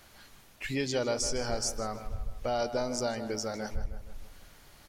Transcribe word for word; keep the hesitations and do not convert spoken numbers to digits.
توی جلسه هستم. بعدا زنگ بزنه.